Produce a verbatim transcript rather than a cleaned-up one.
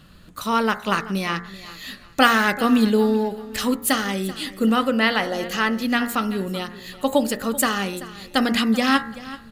ข้อหลักๆเนี่ยปลาก็มีลูกเข้าใจคุณพ่อคุณแม่หลายๆท่านที่นั่งฟังอยู่เนี่ยก็คงจะเข้าใจแต่มันทำยาก